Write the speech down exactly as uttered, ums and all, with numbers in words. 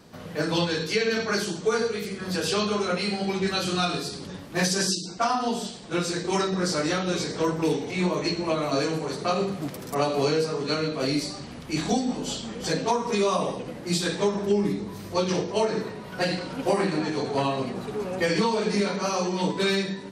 en donde tiene presupuesto y financiación de organismos multinacionales. Necesitamos del sector empresarial, del sector productivo, agrícola, ganadero, forestal, para poder desarrollar el país. Y juntos, sector privado y sector público, oye, ore, ay, ore, que Dios bendiga a cada uno de ustedes.